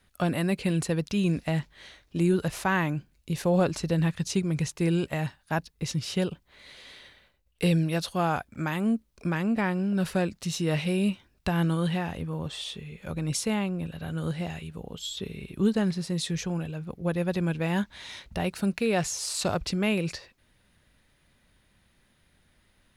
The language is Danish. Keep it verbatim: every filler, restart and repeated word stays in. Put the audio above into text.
og en anerkendelse af værdien af levet erfaring i forhold til den her kritik, man kan stille, er ret essentiel. Øhm, jeg tror mange, mange gange, når folk de siger, hey, der er noget her i vores øh, organisering, eller der er noget her i vores øh, uddannelsesinstitution, eller whatever det måtte være, der ikke fungerer så optimalt,